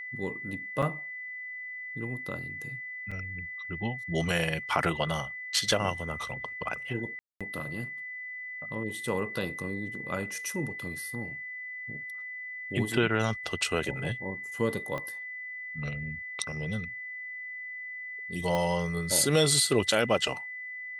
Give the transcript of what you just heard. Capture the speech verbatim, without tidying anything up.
뭐 립밤 이런 것도 아닌데. 음, 그리고 몸에 바르거나 어, 치장하거나 그런 것도 아니야. 그런 것도 아니야? 아, 이거 진짜 어렵다니까. 이거 좀 아예 추측을 못 하겠어. 어, 뭐지? 힌트를 하나 더 어, 줘야겠네. 어, 줘야 될 것 같아. 음, 그러면은 이거는 어, 쓰면 쓸수록 짧아져.